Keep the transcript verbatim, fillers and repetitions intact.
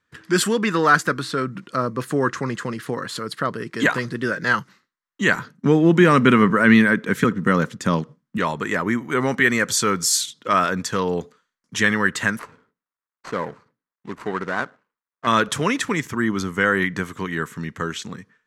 This will be the last episode uh, before twenty twenty-four, so it's probably a good yeah. thing to do that now. Yeah. Well, we'll be on a bit of a, I mean, I, I feel like we barely have to tell y'all, but yeah, we there won't be any episodes uh, until January tenth. So look forward to that. Uh, twenty twenty-three was a very difficult year for me personally.